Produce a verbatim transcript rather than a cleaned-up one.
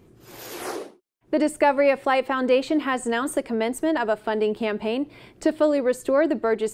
The Discovery of Flight Foundation has announced the commencement of a funding campaign to fully restore the Burgess